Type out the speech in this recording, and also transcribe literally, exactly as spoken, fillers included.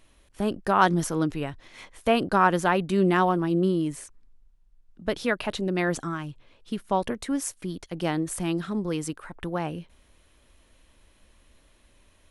Thank God, Miss Olympia. Thank God, as I do now on my knees. But here, catching the mayor's eye, he faltered to his feet again, saying humbly as he crept away,